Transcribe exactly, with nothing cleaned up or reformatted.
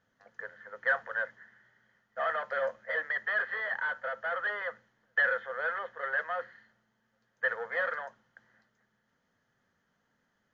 aunque se lo quieran poner. No, no, pero el meterse a tratar de, de resolver los problemas del gobierno